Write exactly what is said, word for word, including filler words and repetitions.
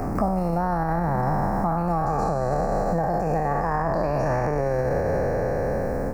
ก็มีว่าห้องนอนแล้วก็จินตนาการ